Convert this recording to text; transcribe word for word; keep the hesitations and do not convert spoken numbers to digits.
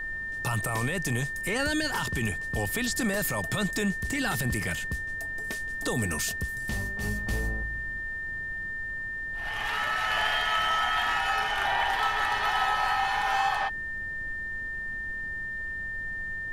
Panta á netinu eða með appinu og fylgstu með frá pöntun til afhendingar. Dominos.